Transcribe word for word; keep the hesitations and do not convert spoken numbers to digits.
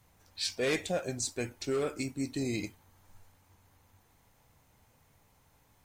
Später Inspekteur ebd.